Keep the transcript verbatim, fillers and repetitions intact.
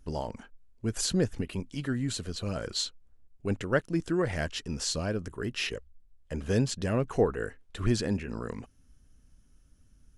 long, with Smith making eager use of his eyes, went directly through a hatch in the side of the great ship, and thence down a corridor to his engine room.